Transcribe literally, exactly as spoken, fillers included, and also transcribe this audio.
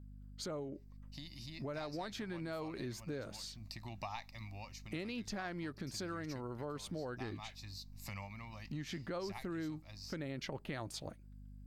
So he, he, what I want you to know is this. To go back and watch when anytime you're considering a reverse mortgage, that match is phenomenal. Like, you should go through financial counseling.